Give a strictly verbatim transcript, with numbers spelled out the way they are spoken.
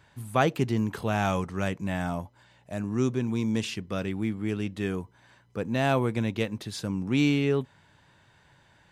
Vicodin cloud right now. And Ruben, we miss you, buddy. We really do. But now we're going to get into some real